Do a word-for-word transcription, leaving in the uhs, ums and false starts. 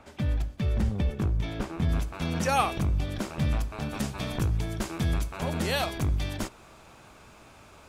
Good job. Oh, yeah.